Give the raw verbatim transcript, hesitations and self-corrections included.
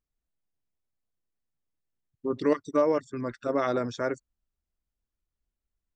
وتروح تدور في المكتبة على مش عارف.